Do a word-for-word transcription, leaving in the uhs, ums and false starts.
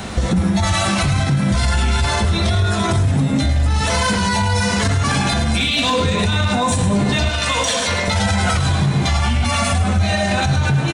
Y nos dejamos con